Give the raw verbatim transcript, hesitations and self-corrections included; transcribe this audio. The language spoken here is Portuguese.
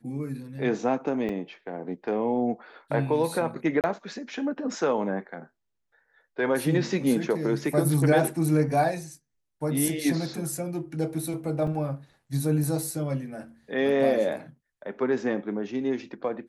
coisa, né? Exatamente, cara. Então, aí Sim, colocar, sim. porque gráfico sempre chama atenção, né, cara? Então imagine o Sim, com seguinte, ó, eu certeza. sei que um Faz dos os primeiros. gráficos legais, pode ser que chame a Isso. atenção do- da pessoa para dar uma visualização ali na, na página, É. né? Aí, por exemplo, imagine a gente pode